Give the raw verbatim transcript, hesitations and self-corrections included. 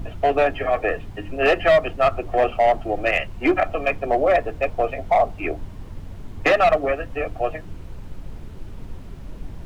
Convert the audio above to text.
That's all their job is. It's, their job is not to cause harm to a man. You have to make them aware that they're causing harm to you. They're not aware that they're causing